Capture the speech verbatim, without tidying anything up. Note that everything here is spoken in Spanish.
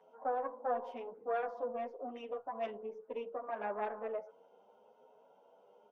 Fort Cochin fue a su vez unido con el distrito Malabar del Estado.